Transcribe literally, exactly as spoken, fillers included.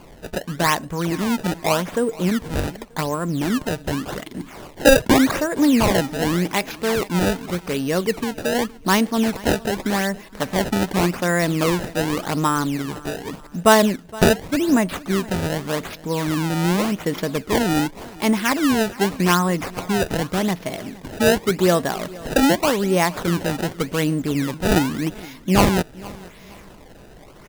but that breathing can also improve our mental function. I'm certainly not a brain expert, more just a yoga teacher, mindfulness practitioner, professional counselor, and mostly a mom these days. But I pretty much do over exploring the nuances of the brain and how to use this knowledge to our benefit. Here's the deal though, some of our reactions are just the brain being the brain. Now,